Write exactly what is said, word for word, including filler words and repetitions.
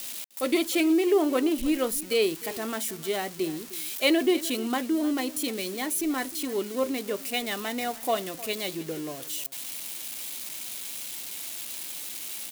Odiochieng' miluongo ni Heroes Day kata Mashujaa Day en odiochieng' maduong' ma itime nyasi mar chiwo luor ne jo Kenya mane okonyo Kenya yudo loch.